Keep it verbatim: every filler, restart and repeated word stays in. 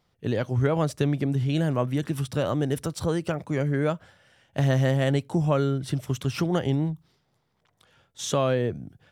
Eller jeg kunne høre på hans stemme igennem det hele. Han var virkelig frustreret, men efter tredje gang kunne jeg høre, at han, han ikke kunne holde sine frustrationer inde. Så, øh,